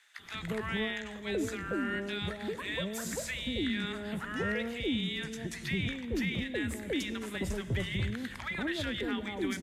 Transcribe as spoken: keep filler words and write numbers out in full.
The Grand Wizard, M C, Ricky, D D, and that's me in the place to be. We're gonna show you how we do it.